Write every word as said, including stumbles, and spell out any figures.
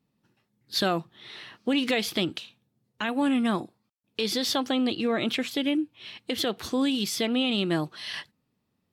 So, what do you guys think? I want to know. Is this something that you are interested in? If so, please send me an email.